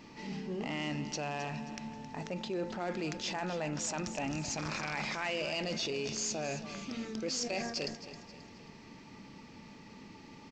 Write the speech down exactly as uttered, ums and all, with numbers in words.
mm-hmm. and uh, I think you were probably channeling something, some high, higher energy, so mm-hmm. respect yeah. it.